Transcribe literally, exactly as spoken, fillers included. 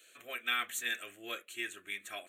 point nine percent of what kids are being taught